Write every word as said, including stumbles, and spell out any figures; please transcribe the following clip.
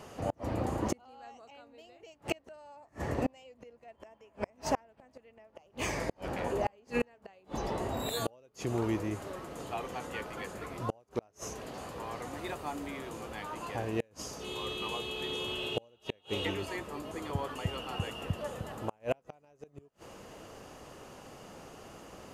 जितनी बार मौका मिले। एंडिंग देख के तो नहीं दिल करता देखना। Shahrukh Khan shouldn't have died. Yeah, he shouldn't have died. बहुत अच्छी मूवी थी। शाहरुख खान की एक्टिंग कैसी लगी? बहुत क्लास। और मीरा खान भी उन्होंने एक्टिंग किया। यस। और नवाजुद्दीन बहुत अच्छी एक्टिंग की। Can you say something about Mayra Khan? Mayra Khan as a new